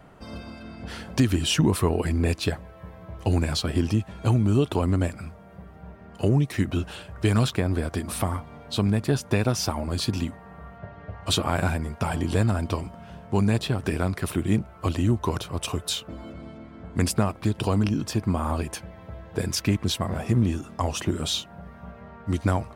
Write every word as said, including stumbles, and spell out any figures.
Det vil syvogfyrre-årige Nadja, og hun er så heldig, at hun møder drømmemanden. Oven i købet vil han også gerne være den far, som Nadjas datter savner i sit liv. Og så ejer han en dejlig landejendom, hvor Nadja og datteren kan flytte ind og leve godt og trygt. Men snart bliver drømmelivet til et mareridt, da en skæbnesvanger hemmelighed afsløres. Mit navn